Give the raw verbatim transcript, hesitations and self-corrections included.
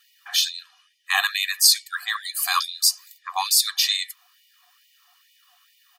Actually, you know, animated superhero films have also achieved